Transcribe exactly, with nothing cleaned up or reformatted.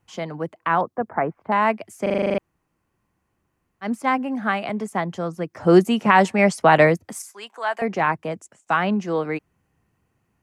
without the price tag. Say I'm snagging high-end essentials like cozy cashmere sweaters, sleek leather jackets, fine jewelry,